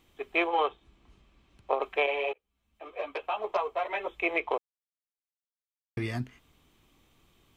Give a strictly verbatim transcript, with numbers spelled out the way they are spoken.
positivos porque empezamos a usar menos químicos. Bien.